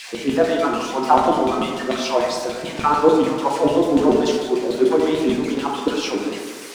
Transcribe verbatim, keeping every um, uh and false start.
e quindi avevano ascoltato nuovamente verso est, entrando in un profondo burrone scuro, debolmente illuminato dal sole.